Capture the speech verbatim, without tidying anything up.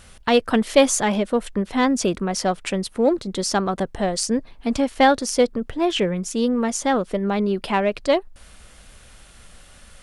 I confess I have often fancied myself transformed into some other person, and have felt a certain pleasure in seeing myself in my new character.